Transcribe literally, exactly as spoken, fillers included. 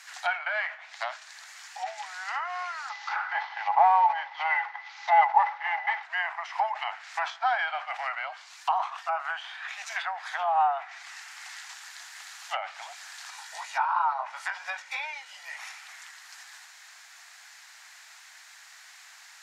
En nee, hè? Oh, leuk! Het is helemaal niet leuk. Er wordt hier niet meer geschoten. Versta je dat bijvoorbeeld? Ach, maar we schieten zo graag. Werkelijk? Oh ja, we vinden het enig.